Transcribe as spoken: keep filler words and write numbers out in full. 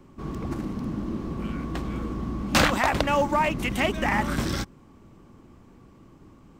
You have no right to take that!